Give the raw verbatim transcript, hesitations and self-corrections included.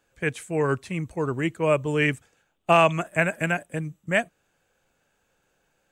pitch for Team Puerto Rico, I believe. Um, and and and Matt